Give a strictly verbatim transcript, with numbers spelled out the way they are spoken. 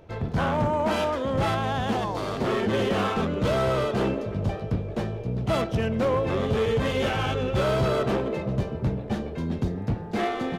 Alright, baby, I love you. Don't you know, baby, I love you.